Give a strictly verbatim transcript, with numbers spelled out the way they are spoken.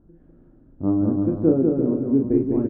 Uh, it's just a, you know, it's a good baseline